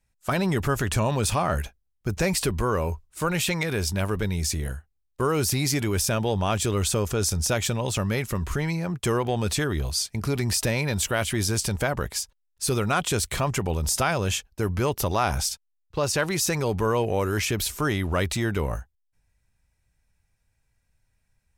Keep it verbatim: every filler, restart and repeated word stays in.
Finding your perfect home was hard, but thanks to Burrow, furnishing it has never been easier. Burrow's easy-to-assemble modular sofas and sectionals are made from premium, durable materials, including stain and scratch-resistant fabrics. So they're not just comfortable and stylish, they're built to last. Plus, every single Burrow order ships free right to your door.